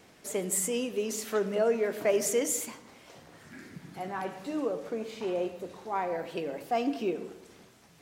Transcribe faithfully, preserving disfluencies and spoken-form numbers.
And see these familiar faces. And I do appreciate the choir here. Thank you.